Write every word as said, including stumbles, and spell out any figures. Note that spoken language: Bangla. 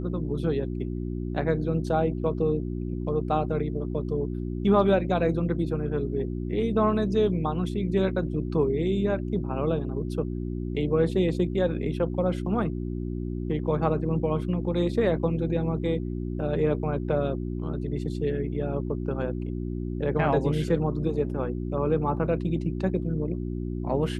এটা তো বোঝোই আর কি, এক একজন চাই কত কত তাড়াতাড়ি বা কত কিভাবে আর কি আরেকজনকে পিছনে ফেলবে। এই ধরনের যে মানসিক যে একটা যুদ্ধ, এই আর কি ভালো লাগে না বুঝছো। এই বয়সে এসে কি আর এইসব করার সময়? এই ক- সারা জীবন পড়াশোনা করে এসে এখন যদি আমাকে আহ, এরকম একটা আহ, জিনিসের সে ইয়া করতে হয় আর কি, এরকম হ্যাঁ, একটা জিনিসের অবশ্যই। মধ্যে দিয়ে যেতে হয়, তাহলে মাথাটা ঠিকই ঠিক থাকে তুমি বলো? অবশ্যই।